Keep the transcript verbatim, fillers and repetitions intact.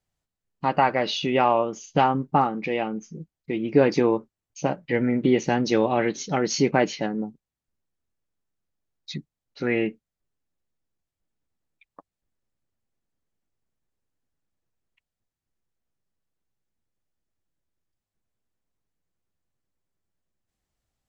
它大概需要三磅这样子，就一个就三人民币三九二十七二十七块钱呢。所以